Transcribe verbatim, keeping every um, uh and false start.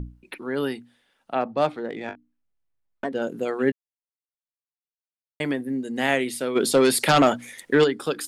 really uh, buffer that you have. The the original game and then the natty, so so it's kind of it really clicks